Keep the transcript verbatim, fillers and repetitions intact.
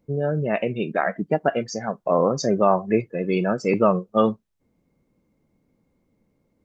Nhớ nhà em hiện tại thì chắc là em sẽ học ở Sài Gòn đi, tại vì nó sẽ gần hơn.